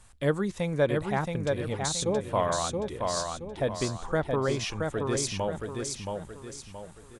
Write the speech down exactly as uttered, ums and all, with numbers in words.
Everything that had happened to him so far on Dis had been preparation for this moment.